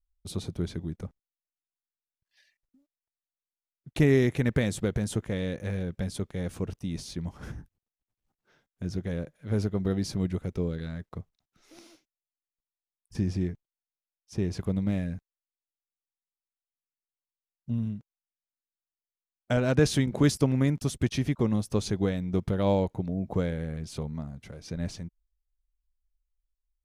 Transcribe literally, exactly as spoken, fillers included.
Non so se tu hai seguito. Che, che ne penso? Beh, penso che, eh, penso che è fortissimo. penso, che, penso che è un bravissimo giocatore, ecco. Sì, sì, sì, secondo me... Mm. Eh, Adesso in questo momento specifico non sto seguendo, però comunque, insomma, cioè, se ne è sentito.